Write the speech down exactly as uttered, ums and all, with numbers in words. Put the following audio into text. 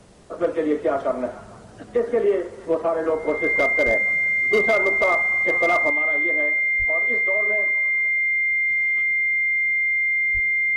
फसल के लिए क्या करना है, इसके लिए वो सारे लोग कोशिश करते रहे। दूसरा नुक्ता इख्तिलाफ हमारा ये है, और इस दौर में